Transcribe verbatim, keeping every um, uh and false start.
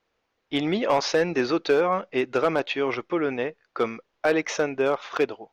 Il mit en scène des auteurs et dramaturges polonais comme Aleksander Fredro.